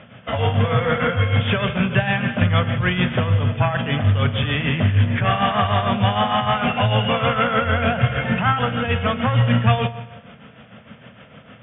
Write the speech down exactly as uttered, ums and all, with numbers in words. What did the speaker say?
Shows and dancing are free, so the parking's so cheap. Come on over, Palisades on coast to coast.